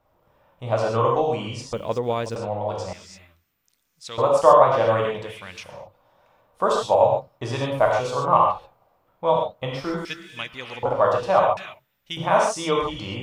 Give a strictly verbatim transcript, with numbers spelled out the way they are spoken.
He has a notable wheeze, but otherwise a normal exam. So let's start by generating a differential. First of all, is it infectious or not? Well, in truth, it might be a little bit hard to tell. He has C O P D,